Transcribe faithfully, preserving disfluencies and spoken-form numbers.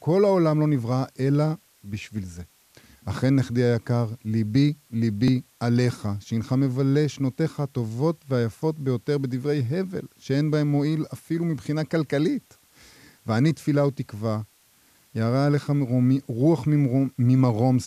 כל העולם לא נברא אלא בשביל זה. אכן נכדי היקר, ליבי, ליבי עליך, שהנך מבלה שנותיך הטובות והיפות ביותר בדברי הבל, שאין בהם מועיל אפילו מבחינה כלכלית. ואני תפילה ותקווה, יראה עליך מרומי, רוח ממרום, ממרום,